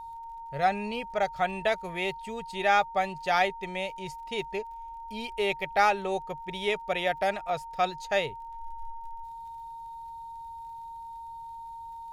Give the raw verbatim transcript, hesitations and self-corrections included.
रन्नी प्रखण्डक वेचूचिरा पञ्चायतमे स्थित ई एकटा लोकप्रिय पर्यटन स्थल छै।